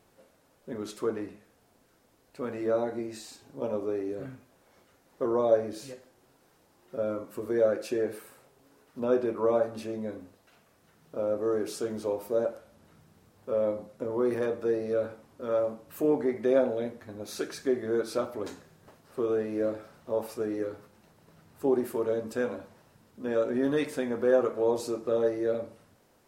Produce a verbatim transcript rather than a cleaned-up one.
I think it was twenty, twenty Yargies, one of the uh, mm. arrays yep. um, for V H F. And they did ranging and uh, various things off that. Um, and we had the uh, uh, four gig downlink and a six gigahertz uplink for the uh, off the uh, forty foot antenna. Now the unique thing about it was that they uh,